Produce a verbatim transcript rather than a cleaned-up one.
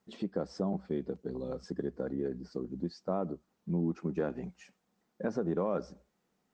notificação feita pela Secretaria de Saúde do Estado no último dia vinte. Essa virose